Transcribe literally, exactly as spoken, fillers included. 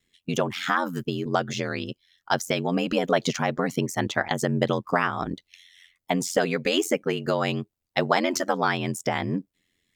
You don't have the luxury of saying, well, maybe I'd like to try a birthing center as a middle ground. And so you're basically going, I went into the lion's den.